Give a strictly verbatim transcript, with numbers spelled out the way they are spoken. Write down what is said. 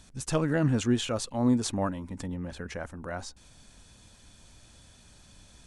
This telegram has reached us only this morning, continued Mister Chaffanbrass.